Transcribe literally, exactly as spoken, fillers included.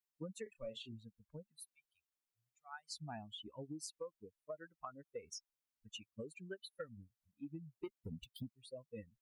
Once or twice she was at the point of speaking, and the dry smile she always spoke with fluttered upon her face, but she closed her lips firmly and even bit them to keep herself in.